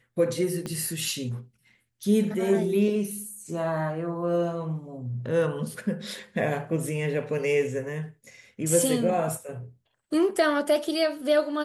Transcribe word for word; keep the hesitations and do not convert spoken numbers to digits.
Rodízio de sushi. Que Ai, delícia! Eu amo, amo a cozinha japonesa, né? E você sim. gosta? Então, eu até queria ver algumas